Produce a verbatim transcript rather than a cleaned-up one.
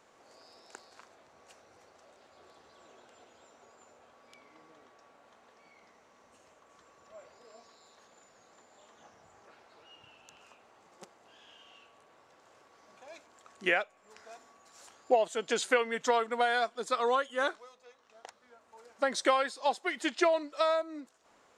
Yep. Well, so just film you driving away. Is that all right? Yeah. Will do. Yeah, do that for you. Thanks, guys. I'll speak to John. Um,